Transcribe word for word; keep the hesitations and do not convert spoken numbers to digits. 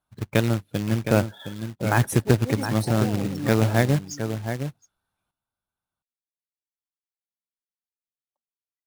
بتتكلم في ان انت معاك سيرتيفيكتس مثلا من كذا حاجه كذا حاجه